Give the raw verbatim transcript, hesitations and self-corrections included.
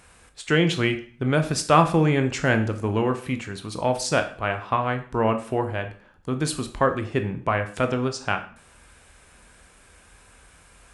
Strangely, the Mephistophelian trend of the lower features was offset by a high, broad forehead, though this was partly hidden by a featherless hat.